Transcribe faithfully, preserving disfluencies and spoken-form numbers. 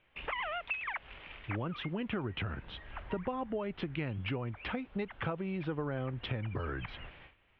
Once winter returns, the bobwhites again join tight-knit coveys of around ten birds.